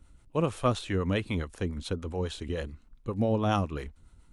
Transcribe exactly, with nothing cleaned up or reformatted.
"What a fuss you are making of things," said the voice again, but more loudly.